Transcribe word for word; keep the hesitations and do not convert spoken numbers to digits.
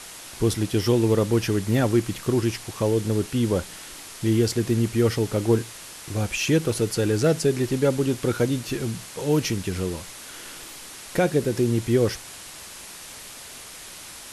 После тяжелого рабочего дня выпить кружечку холодного пива. И если ты не пьешь алкоголь вообще, то социализация для тебя будет проходить очень тяжело. Как это ты не пьешь